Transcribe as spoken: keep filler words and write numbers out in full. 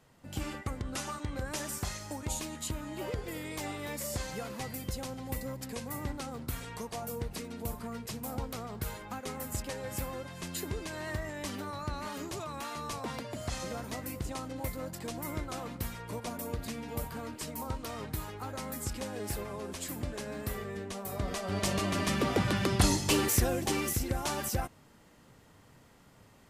Յար հավիտյան մոտդ կմանամ, քո բարոդին որքան թիմանամ, առանց քեզ օր չունենամ։ Յար հավիտյան մոտդ կմանամ, քո բարոդին որքան թիմանամ, առանց քեզ օր չունենամ։ Դու ինձ հրդի սիրած